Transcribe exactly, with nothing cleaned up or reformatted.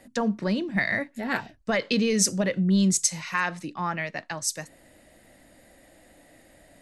don't blame her. Yeah. But it is what it means to have the honor that Elspeth